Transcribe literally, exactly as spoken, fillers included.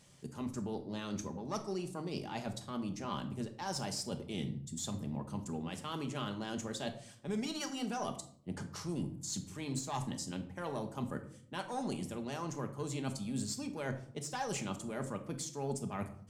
the comfortable loungewear. Well, luckily for me, I have Tommy John, because as I slip into something more comfortable, my Tommy John loungewear set, I'm immediately enveloped in a cocoon of supreme softness and unparalleled comfort. Not only is their loungewear cozy enough to use as sleepwear, it's stylish enough to wear for a quick stroll to the park